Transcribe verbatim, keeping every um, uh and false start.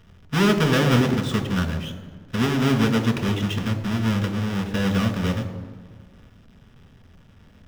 These are the level of the such matters. A real good education should not be one that we affairs altogether.